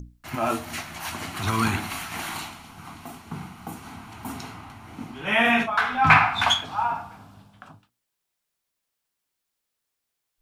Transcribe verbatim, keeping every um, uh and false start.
Vale. Pasa por ahí. ¡Belén, familia!